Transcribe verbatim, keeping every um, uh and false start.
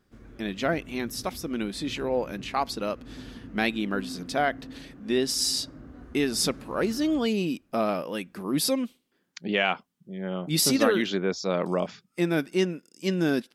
and a giant hand stuffs them into a sushi roll and chops it up. Maggie emerges intact. This is surprisingly uh, like gruesome. Yeah, yeah. You see, they're usually this uh, rough in the in in the